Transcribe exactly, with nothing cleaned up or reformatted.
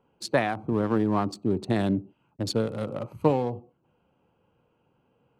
staff, whoever he wants to attend, as a, a, a full